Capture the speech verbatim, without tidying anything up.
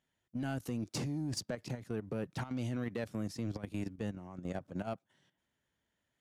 nothing too spectacular, but Tommy Henry definitely seems like he's been on the up and up.